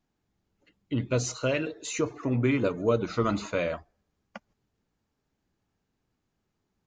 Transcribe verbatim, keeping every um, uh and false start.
Une passerelle surplombait la voie de chemin de fer.